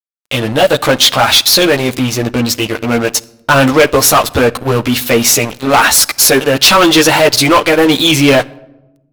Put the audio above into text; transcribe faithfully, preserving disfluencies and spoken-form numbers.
in another crunch clash. So many of these in the Bundesliga at the moment. And Red Bull Salzburg will be facing Lask. So the challenges ahead do not get any easier